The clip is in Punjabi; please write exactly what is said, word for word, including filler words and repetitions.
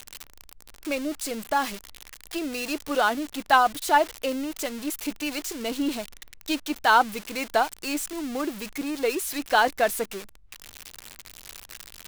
ਮੈਨੂੰ ਚਿੰਤਾ ਹੈ ਕੀ ਮੇਰੀ ਪੁਰਾਣੀ ਕਿਤਾਬ ਸ਼ਾਇਦ ਇੰਨੀ ਚੰਗੀ ਸਥਿਤੀ ਵਿੱਚ ਨਹੀਂ ਹੈ ਕੀ ਕਿਤਾਬ ਵਿਕਰੇਤਾ ਇਸ ਨੂੰ ਮੁੜ ਵਿਕਰੀ ਲਈ ਸਵੀਕਾਰ ਕਰ ਸਕੇ।